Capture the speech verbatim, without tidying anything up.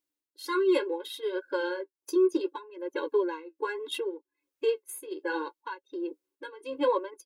商业模式和经济方面的角度来关注 DeepSeek 的话题。那么今天我们请